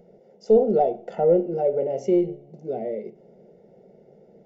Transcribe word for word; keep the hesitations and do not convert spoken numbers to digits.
so like current like when I say like